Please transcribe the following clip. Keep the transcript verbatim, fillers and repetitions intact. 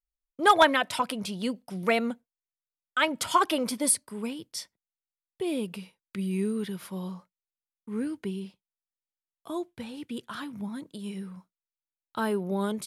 No, I'm not talking to you, Grim. I'm talking to this great, big, beautiful Ruby. Oh, baby, I want you. I want